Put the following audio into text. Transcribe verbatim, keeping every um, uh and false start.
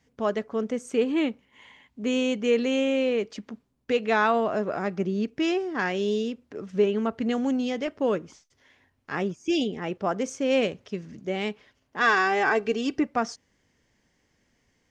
Pode acontecer de dele, tipo, pegar o- a, a gripe, aí vem uma pneumonia depois. Aí sim, aí pode ser que, né? Ah, a gripe passou.